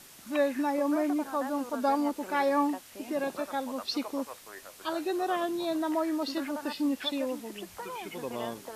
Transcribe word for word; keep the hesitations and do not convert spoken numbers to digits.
ze znajomymi chodzą po domu, pukają cukiereczek albo psikus. Ale generalnie na moim osiedlu to się nie przyjęło w ogóle.